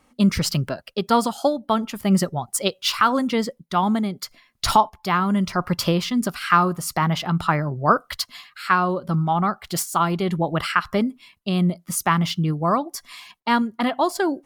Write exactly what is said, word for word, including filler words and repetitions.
interesting book. It does a whole bunch of things at once. It challenges dominant top-down interpretations of how the Spanish Empire worked, how the monarch decided what would happen in the Spanish New World. Um, and it also